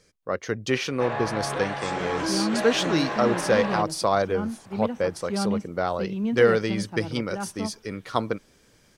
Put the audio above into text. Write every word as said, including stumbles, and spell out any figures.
right? Traditional business thinking is, especially I would say outside of hotbeds like Silicon Valley, there are these behemoths, these incumbent